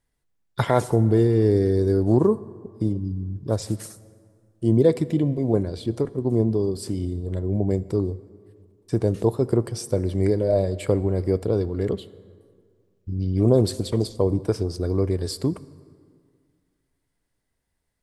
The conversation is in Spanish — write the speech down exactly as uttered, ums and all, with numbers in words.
Ajá, con B de burro y así. Y mira que tiene muy buenas. Yo te recomiendo si en algún momento se te antoja, creo que hasta Luis Miguel ha hecho alguna que otra de boleros. Y una de mis canciones favoritas es La Gloria eres tú.